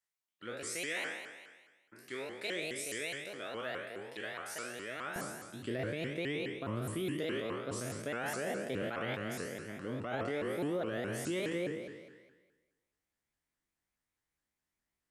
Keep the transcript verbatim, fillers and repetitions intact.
Lo sea, yo que esto lo y que la gente confíe en los aspectos que parecen un patio siete.